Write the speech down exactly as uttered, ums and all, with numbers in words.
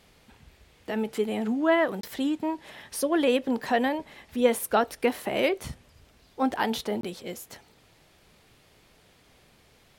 damit wir in Ruhe und Frieden so leben können, wie es Gott gefällt und anständig ist.